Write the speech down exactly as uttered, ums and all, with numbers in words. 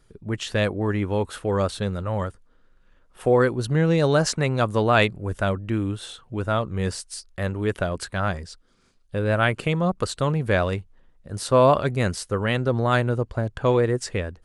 which that word evokes for us in the north, for it was merely a lessening of the light without dews, without mists, and without skies, and then I came up a stony valley and saw against the random line of the plateau at its head